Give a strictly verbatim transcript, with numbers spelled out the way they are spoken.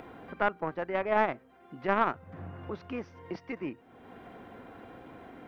अस्पताल पहुंचा दिया गया है, जहां उसकी स्थिति